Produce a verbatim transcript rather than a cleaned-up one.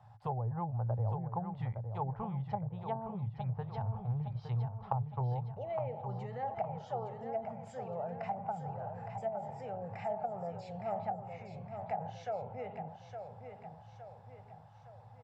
作为入门的疗愈工具，有助于降低压力并增强同理心。他说：“因为我觉得感受应该是自由而开放的，在自由而开放的情况下去感受，越感受越感受越感受。”